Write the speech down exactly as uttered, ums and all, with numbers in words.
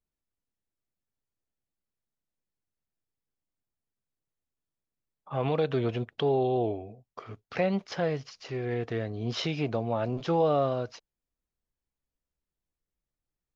아무래도 요즘 또 그 프랜차이즈에 대한 인식이 너무 안 좋아진